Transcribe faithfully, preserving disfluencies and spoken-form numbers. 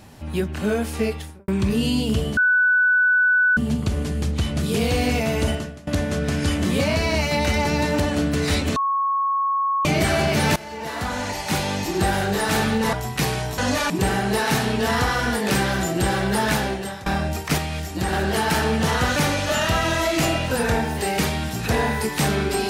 You're perfect for me. Yeah, yeah, yeah. Na na na na na na na na na na na na. You're perfect, perfect for me.